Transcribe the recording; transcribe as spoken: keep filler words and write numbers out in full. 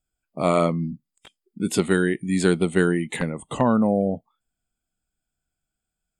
Um, it's a very, these are the very kind of carnal,